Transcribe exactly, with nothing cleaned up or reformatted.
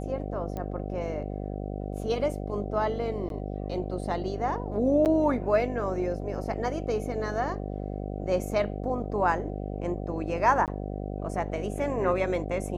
cierto, o sea, porque si eres puntual en, en tu salida, uy, bueno, Dios mío, o sea, nadie te dice nada de ser puntual en tu llegada. O sea, te dicen, obviamente, si